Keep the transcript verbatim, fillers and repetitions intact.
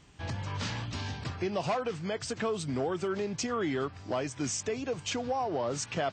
In the heart of Mexico's northern interior lies the state of Chihuahua's capital.